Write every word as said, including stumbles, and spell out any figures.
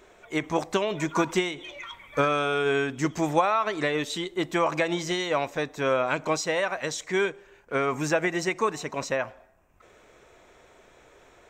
Et pourtant, du côté euh, du pouvoir, il a aussi été organisé en fait euh, un concert. Est-ce que euh, vous avez des échos de ces concerts?